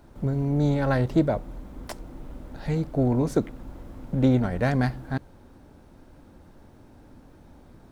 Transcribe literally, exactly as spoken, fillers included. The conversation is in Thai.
มึงมีอะไรที่แบบให้กูรู้สึกดีหน่อยได้ไหม